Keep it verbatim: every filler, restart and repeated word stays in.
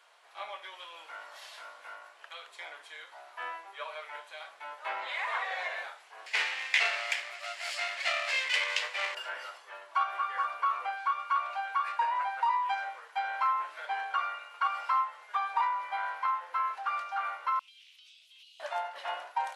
I'm going to do a little, another tune or two. Y'all having a good time? Yeah!